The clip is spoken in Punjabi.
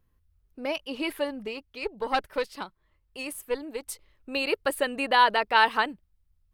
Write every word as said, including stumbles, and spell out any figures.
ਮੈਂ ਇਹ ਫ਼ਿਲਮ ਦੇਖ ਕੇ ਬਹੁਤ ਖੁਸ਼ ਹਾਂ। ਇਸ ਫ਼ਿਲਮ ਵਿੱਚ ਮੇਰੇ ਪਸੰਦੀਦਾ ਅਦਾਕਾਰ ਹਨ।